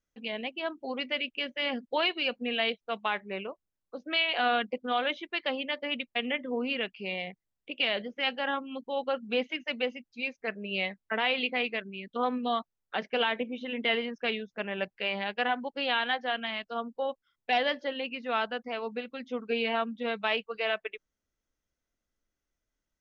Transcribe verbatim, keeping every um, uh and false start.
गया है ना कि हम पूरी तरीके से कोई भी अपनी लाइफ का पार्ट ले लो, उसमें टेक्नोलॉजी पे कहीं ना कहीं डिपेंडेंट हो ही रखे हैं। ठीक है, जैसे अगर हमको अगर बेसिक से बेसिक चीज करनी है, पढ़ाई लिखाई करनी है, तो हम अ, आजकल आर्टिफिशियल इंटेलिजेंस का यूज करने लग गए हैं। अगर हमको कहीं आना जाना है तो हमको पैदल चलने की जो आदत है वो बिल्कुल छूट गई है, हम जो है बाइक वगैरह पे